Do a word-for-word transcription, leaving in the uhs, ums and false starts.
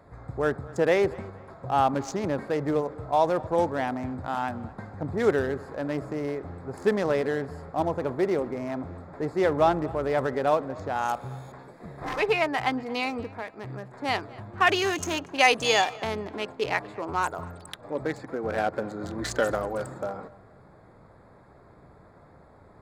where today's uh, machinists, they do all their programming on computers, and they see the simulators, almost like a video game. They see it run before they ever get out in the shop. We're here in the engineering department with Tim. How do you take the idea and make the actual model? Well, basically what happens is we start out with uh,